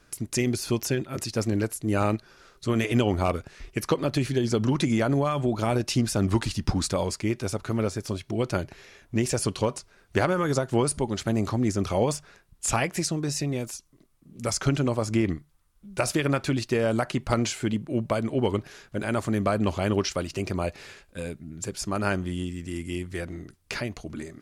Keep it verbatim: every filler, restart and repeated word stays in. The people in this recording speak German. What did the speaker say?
zehn bis vierzehn, als ich das in den letzten Jahren so in Erinnerung habe. Jetzt kommt natürlich wieder dieser blutige Januar, wo gerade Teams dann wirklich die Puste ausgeht. Deshalb können wir das jetzt noch nicht beurteilen. Nichtsdestotrotz, wir haben ja immer gesagt, Wolfsburg und Schwenningen kommen, die sind raus. Zeigt sich so ein bisschen jetzt, das könnte noch was geben. Das wäre natürlich der Lucky Punch für die beiden Oberen, wenn einer von den beiden noch reinrutscht, weil ich denke mal, äh, selbst Mannheim wie die D E G werden kein Problem